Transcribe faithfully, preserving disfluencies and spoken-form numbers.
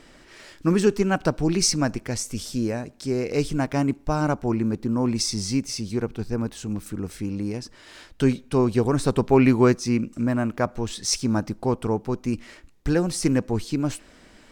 Νομίζω ότι είναι από τα πολύ σημαντικά στοιχεία και έχει να κάνει πάρα πολύ με την όλη συζήτηση γύρω από το θέμα της ομοφυλοφιλίας. Το, το γεγονός, θα το πω λίγο έτσι με έναν κάπως σχηματικό τρόπο, ότι πλέον στην εποχή μας